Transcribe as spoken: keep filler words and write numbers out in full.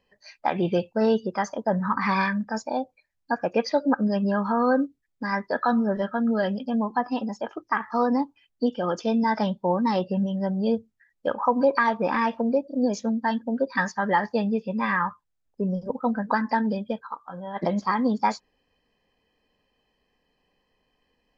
Tại vì về quê thì tao sẽ gần họ hàng, tao sẽ tao phải tiếp xúc mọi người nhiều hơn, mà giữa con người với con người những cái mối quan hệ nó sẽ phức tạp hơn á. Như kiểu ở trên à, thành phố này thì mình gần như kiểu không biết ai với ai, không biết những người xung quanh, không biết hàng xóm láng giềng như thế nào, thì mình cũng không cần quan tâm đến việc họ ờ, đánh giá mình ra